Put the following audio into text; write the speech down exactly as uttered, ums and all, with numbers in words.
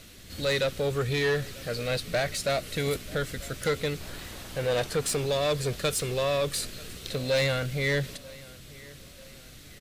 laid up over here. Has a nice backstop to it, perfect for cooking. And then I took some logs and cut some logs to lay on here.